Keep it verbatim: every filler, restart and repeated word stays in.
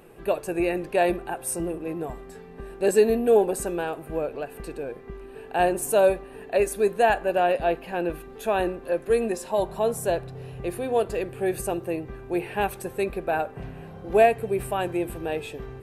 Got to the end game? Absolutely not. There's an enormous amount of work left to do. And so it's with that that I, I kind of try and uh, bring this whole concept. If we want to improve something, we have to think about where can we find the information.